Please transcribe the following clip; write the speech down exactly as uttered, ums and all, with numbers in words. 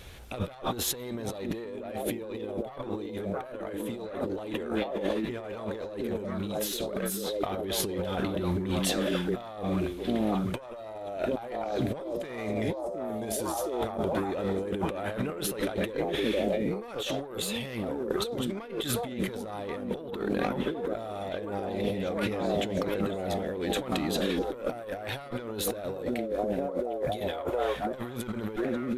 about the same as I did. I feel, you know, probably even better. I feel like lighter. You know, I don't get like the meat sweats. Obviously, not eating meat. Um, but uh, I, uh, one thing, and this is probably unrelated, but I have noticed like I get much worse hangovers, which might just be because I am older now, uh, and I, you know, can't drink like I did when I was in my early twenties. But I, I have noticed that, like, you know, everything's been a bit